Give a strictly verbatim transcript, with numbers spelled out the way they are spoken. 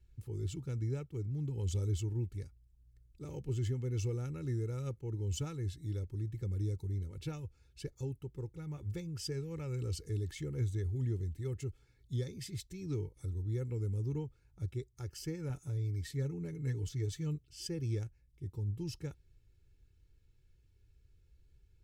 de su candidato Edmundo González Urrutia. La oposición venezolana, liderada por González y la política María Corina Machado, se autoproclama vencedora de las elecciones de julio veintiocho y ha insistido al gobierno de Maduro a que acceda a iniciar una negociación seria que conduzca